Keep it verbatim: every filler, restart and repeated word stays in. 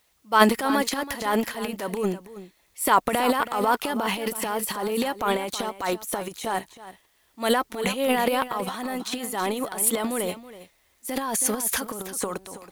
बांधकामाच्या थरांखाली दबून सापडायला आवाक्या बाहेरचा झालेल्या पाण्याच्या पाईपचा विचार मला पुढे येणाऱ्या आव्हानांची जाणीव असल्यामुळे जरा अस्वस्थ करून सोडतो.